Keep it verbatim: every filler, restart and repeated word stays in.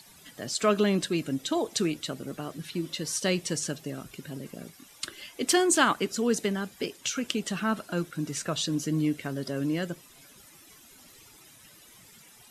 They're struggling to even talk to each other about the future status of the archipelago. It turns out it's always been a bit tricky to have open discussions in New Caledonia. The